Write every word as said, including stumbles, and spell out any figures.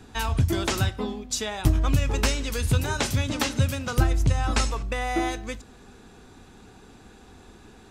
Girls are like, ooh, child, I'm living dangerous, so now the stranger is living the lifestyle of a bad rich.